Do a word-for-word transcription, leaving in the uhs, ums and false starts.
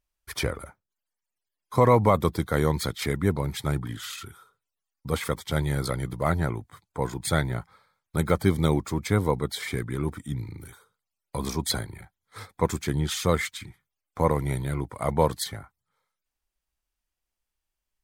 w ciele. Choroba dotykająca ciebie bądź najbliższych. Doświadczenie zaniedbania lub porzucenia, negatywne uczucie wobec siebie lub innych, odrzucenie, poczucie niższości, poronienie lub aborcja.